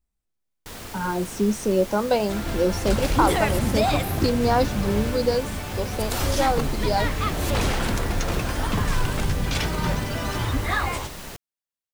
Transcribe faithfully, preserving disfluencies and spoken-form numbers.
Ai, sim, sim, eu também. Eu sempre falo também, sempre que minhas dúvidas, tô sempre ali pedir ajuda.